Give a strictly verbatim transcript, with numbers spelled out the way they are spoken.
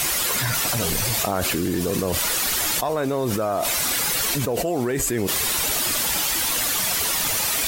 I actually really don't know. All I know is that the whole racing